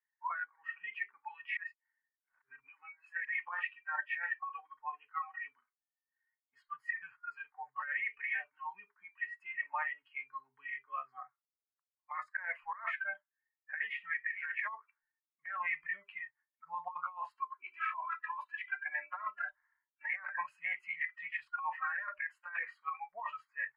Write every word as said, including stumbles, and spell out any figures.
Сухая груша личика была часть, мясные бачки торчали, подобно плавникам рыбы. Из-под седых козырьков бровей приятной улыбкой блестели маленькие голубые глаза. Морская фуражка, коричневый пиджачок, белые брюки, голубой галстук и дешевая тросточка коменданта на ярком свете электрического фонаря предстали в своем убожестве